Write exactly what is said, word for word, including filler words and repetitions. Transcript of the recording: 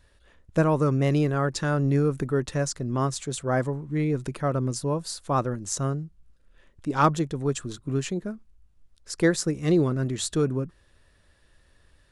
That although many in our town knew of the grotesque and monstrous rivalry of the Karamazovs, father and son, the object of which was Grushenka, scarcely anyone understood what